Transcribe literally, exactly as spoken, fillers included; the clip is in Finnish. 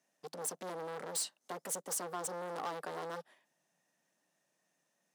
muutama se pieni murros, taikka sitten se on vaan semmoinen aikajana.